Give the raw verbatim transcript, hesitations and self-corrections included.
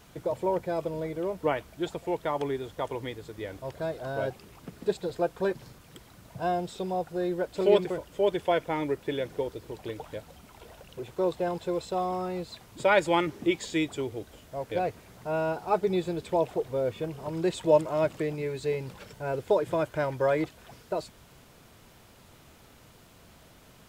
You've got a fluorocarbon leader on? Right, just a fluorocarbon leader is a couple of meters at the end. Okay, uh, right. Distance lead clip and some of the reptilian... forty, forty-five pound reptilian coated hook link, yeah. Which goes down to a size? Size one, X C two hooks. Okay, yeah. uh, I've been using the twelve foot version. On this one I've been using uh, the forty-five pound braid. That's